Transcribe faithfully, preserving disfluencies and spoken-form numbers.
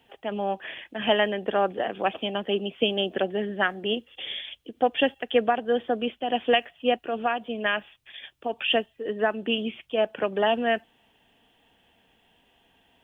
temu na Heleny drodze, właśnie na tej misyjnej drodze z Zambii. I poprzez takie bardzo osobiste refleksje prowadzi nas poprzez zambijskie problemy,